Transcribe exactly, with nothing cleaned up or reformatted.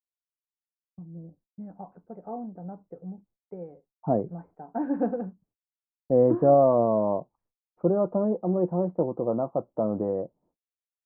あの、ね、あ、やっぱり合うんだなって思ってはい。ました。えー、じゃあ、それはためあんまり試したことがなかったので、